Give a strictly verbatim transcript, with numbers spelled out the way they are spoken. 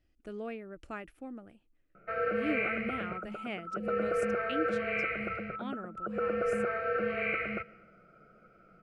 The lawyer replied formally, "You are now the head of a most ancient and honorable house."